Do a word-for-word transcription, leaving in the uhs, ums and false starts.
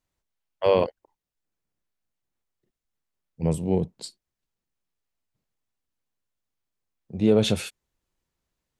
اه مظبوط. دي يا باشا في